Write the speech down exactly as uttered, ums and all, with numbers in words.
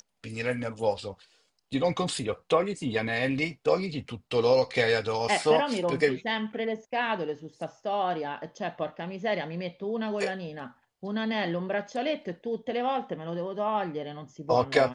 finire nervoso. Ti do un consiglio, togliti gli anelli, togliti tutto l'oro che hai Eh, addosso, però mi rompi perché sempre le scatole su sta storia, e cioè, porca miseria, mi metto una eh, collanina, un anello, un braccialetto e tutte le volte me lo devo togliere, non si può ho andare